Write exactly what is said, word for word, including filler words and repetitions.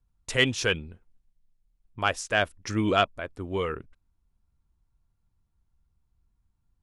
Tension. My staff drew up at the word.